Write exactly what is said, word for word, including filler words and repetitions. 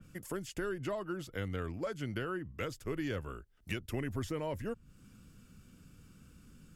French Terry joggers and their legendary best hoodie ever. Get twenty percent off your